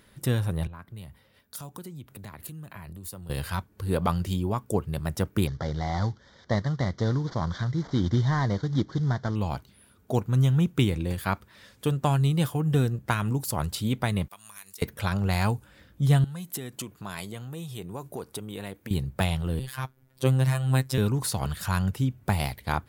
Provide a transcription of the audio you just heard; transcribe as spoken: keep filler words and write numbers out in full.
เจอสัญลักษณ์เนี่ยเขาก็จะหยิบกระดาษขึ้นมาอ่านดูเสมอครับเผื่อบางทีว่ากฎเนี่ยมันจะเปลี่ยนไปแล้วแต่ตั้งแต่เจอลูกศรครั้งที่สี่ที่ห้าเนี่ยก็หยิบขึ้นมาตลอดกฎมันยังไม่เปลี่ยนเลยครับจนตอนนี้เนี่ยเขาเดินตามลูกศรชี้ไปเนี่ยประมาณเจ็ดครั้งแล้วยังไม่เจอจุดหมายยังไม่เห็นว่ากฎจะมีอะไรเปลี่ยนแปลงเลยครับจนกระทั่งมาเจอลูกศรครั้งที่แปดครับ